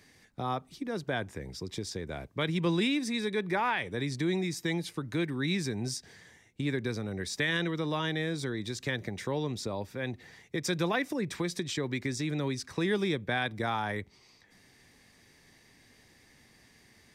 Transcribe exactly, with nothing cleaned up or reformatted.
Uh, he does bad things, let's just say that. But he believes he's a good guy, that he's doing these things for good reasons. He either doesn't understand where the line is or he just can't control himself. And it's a delightfully twisted show because even though he's clearly a bad guy,